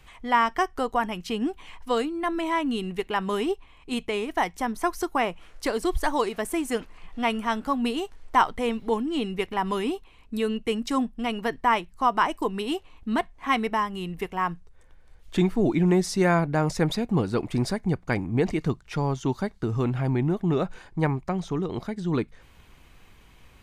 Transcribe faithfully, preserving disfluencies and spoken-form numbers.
là các cơ quan hành chính với năm mươi hai nghìn việc làm mới, y tế và chăm sóc sức khỏe, trợ giúp xã hội và xây dựng, ngành hàng không Mỹ tạo thêm bốn nghìn việc làm mới, nhưng tính chung ngành vận tải, kho bãi của Mỹ mất hai mươi ba nghìn việc làm. Chính phủ Indonesia đang xem xét mở rộng chính sách nhập cảnh miễn thị thực cho du khách từ hơn hai mươi nước nữa nhằm tăng số lượng khách du lịch.